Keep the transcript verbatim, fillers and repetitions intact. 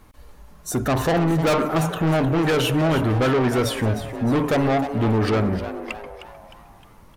C'est un formidable instrument d'engagement et de valorisation, notamment de nos jeunes.